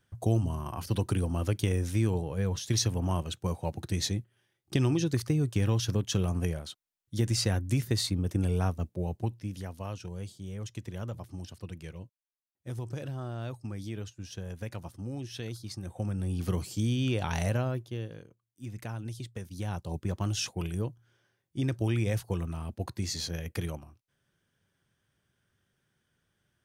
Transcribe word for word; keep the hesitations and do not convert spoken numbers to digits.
ακόμα αυτό το κρύωμα εδώ και δύο έως τρεις εβδομάδες που έχω αποκτήσει και νομίζω ότι φταίει ο καιρός εδώ της Ολλανδίας. Γιατί σε αντίθεση με την Ελλάδα που από ό,τι διαβάζω έχει έως και τριάντα βαθμούς αυτόν τον καιρό, εδώ πέρα έχουμε γύρω στους δέκα βαθμούς, έχει συνεχόμενη βροχή, αέρα και ειδικά αν έχεις παιδιά τα οποία πάνε στο σχολείο, είναι πολύ εύκολο να αποκτήσεις κρύωμα.